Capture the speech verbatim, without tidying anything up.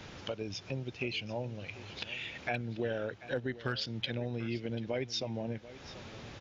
but is invitation only, and where every person can only even invite someone if